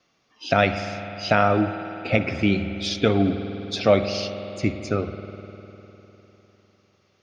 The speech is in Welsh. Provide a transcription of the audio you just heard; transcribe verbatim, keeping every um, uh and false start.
Llaeth, llaw, cegddu, stow, troell, teitl.